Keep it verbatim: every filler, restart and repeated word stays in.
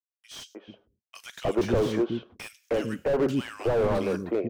of the coaches and every player on their team.